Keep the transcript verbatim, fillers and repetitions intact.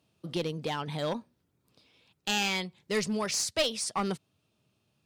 getting downhill, and there's more space on the